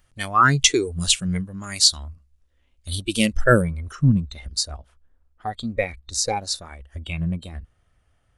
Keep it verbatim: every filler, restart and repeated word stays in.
Now I, too, must remember my song." And he began purring and crooning to himself, harking back dissatisfied again and again.